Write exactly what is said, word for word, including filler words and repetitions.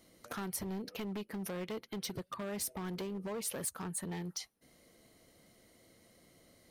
consonant can be converted into the corresponding voiceless consonant.